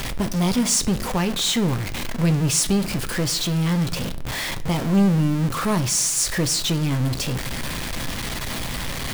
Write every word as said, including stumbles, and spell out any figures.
But let us be quite sure, when we speak of Christianity, that we mean Christ's Christianity.